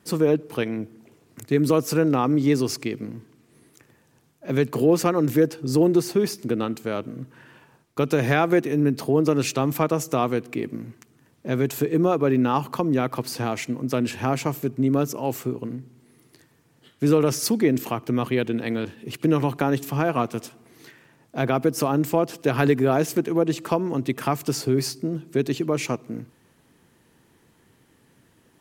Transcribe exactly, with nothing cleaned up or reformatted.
zur Welt bringen. Dem sollst du den Namen Jesus geben. Er wird groß sein und wird Sohn des Höchsten genannt werden. Gott der Herr wird ihm den Thron seines Stammvaters David geben. Er wird für immer über die Nachkommen Jakobs herrschen und seine Herrschaft wird niemals aufhören. Wie soll das zugehen? Fragte Maria den Engel. Ich bin doch noch gar nicht verheiratet. Er gab ihr zur Antwort, der Heilige Geist wird über dich kommen und die Kraft des Höchsten wird dich überschatten.